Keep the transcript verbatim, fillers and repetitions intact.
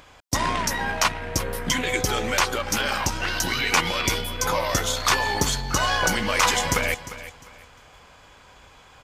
You niggas done messed up now. We getting money, cars, clothes, and we might just back.